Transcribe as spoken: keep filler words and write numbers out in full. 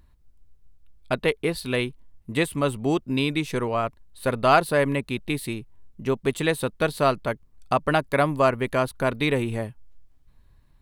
ਅਤੇ ਇਸ ਲਈ ਜਿਸ ਮਜ਼ਬੂਤ ਨੀਂਹ ਦੀ ਸ਼ੁਰੂਆਤ ਸਰਦਾਰ ਸਾਹਿਬ ਨੇ ਕੀਤੀ ਸੀ, ਜੋ ਪਿਛਲੇ ਸੱਤਰ ਸਾਲ ਤੱਕ ਆਪਣਾ ਕ੍ਰਮਵਾਰ ਵਿਕਾਸ ਕਰਦੀ ਰਹੀ ਹੈ।